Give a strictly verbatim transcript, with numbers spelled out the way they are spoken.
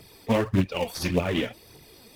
Department of Zelaya.